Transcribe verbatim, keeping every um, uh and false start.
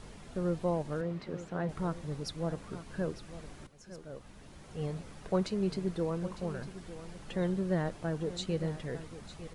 the revolver into a side pocket of his waterproof coat as he spoke, and, pointing me to the door in the corner, turned to that by which he had entered.